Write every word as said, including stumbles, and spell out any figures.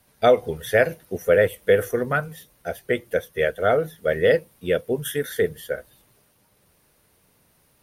El concert ofereix performance, aspectes teatrals, ballet i apunts circenses.